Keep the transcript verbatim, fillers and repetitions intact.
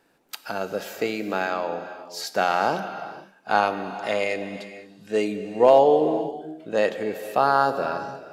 uh, the female star, um, and the role that her father